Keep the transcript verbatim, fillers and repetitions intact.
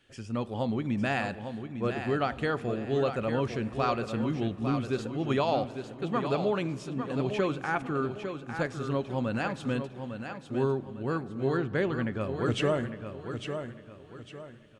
Texas and Oklahoma, we can be mad, but if we're not careful, we'll let that emotion cloud us, and we will lose this. We'll be all, because remember, the mornings and the shows after the Texas and Oklahoma announcement, we're, we're, where's Baylor going to go? That's right. That's right. That's right.